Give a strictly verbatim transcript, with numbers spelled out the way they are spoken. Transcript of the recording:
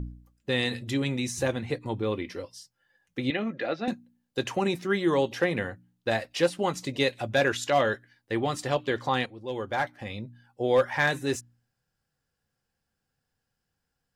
than doing these seven hip mobility drills. But you know who doesn't? The twenty-three-year-old trainer that just wants to get a better start, they wants to help their client with lower back pain, or has this